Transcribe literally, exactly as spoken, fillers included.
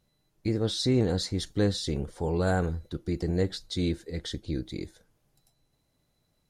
It was seen as his blessing for Lamb to be the next chief executive.